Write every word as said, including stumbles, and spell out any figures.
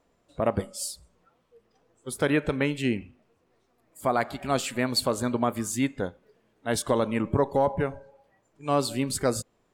Parabéns. Gostaria também de falar aqui que nós estivemos fazendo uma visita na Escola Nilo Procópio e nós vimos que as